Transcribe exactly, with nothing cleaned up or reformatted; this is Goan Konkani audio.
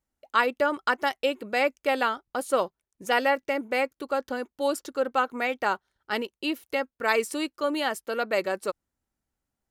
आयटम आतां एक बॅग केलां असो जाल्यार तें बॅग तुका थंय पोस्ट करपाक मेळटा आनी इफ तें प्रायसूय कमी आसतलो बॅगाचो